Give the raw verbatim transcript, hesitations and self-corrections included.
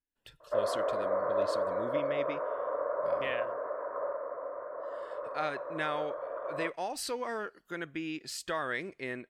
to closer to the release of the movie, maybe. Um, yeah. Uh, now, they also are going to be starring in